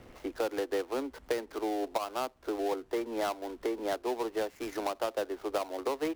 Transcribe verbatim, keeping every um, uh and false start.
picările de vânt pentru Banat, Oltenia, Muntenia, Dobrogea și jumătatea de sud a Moldovei,